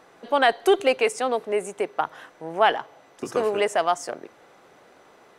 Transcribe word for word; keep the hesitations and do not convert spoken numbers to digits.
répondre à toutes les questions, donc n'hésitez pas. Voilà, tout ce que vous voulez savoir sur lui.